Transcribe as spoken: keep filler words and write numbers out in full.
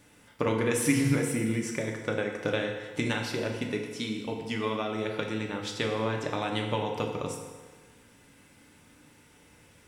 progresívne sídliská, ktoré, ktoré tí naši architekti obdivovali a chodili navštevovať, ale nebolo to proste.